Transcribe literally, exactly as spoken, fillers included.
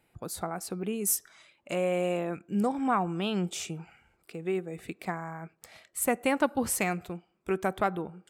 Posso falar sobre isso? É, normalmente, quer ver? Vai ficar setenta por cento para o tatuador.